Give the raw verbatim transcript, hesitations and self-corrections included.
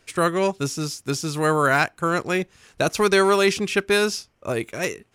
struggle. This is this is where we're at currently. That's where their relationship is. Like I